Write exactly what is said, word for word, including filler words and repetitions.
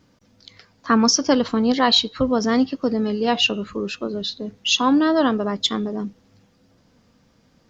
تماس تلفنی رشیدپور با زنی که کد ملی اش را به فروش گذاشته. شام ندارم به بچم بدم.